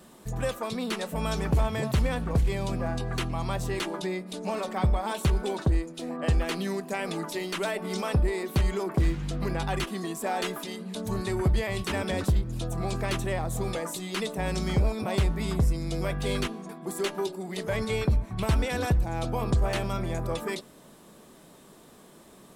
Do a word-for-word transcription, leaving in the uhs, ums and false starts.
Pray for me, ne for my empowerment to me and okay on that. Mama shake obey, Moloka has to go pay. And a new time will change right the Monday, feel okay. Muna Ariki me sorry fee, Tunde will be in Tinamechi. Timon can't try as soon as see anytime me home my busy working. We so poku we banging. Mami alata, bonfire, mami at of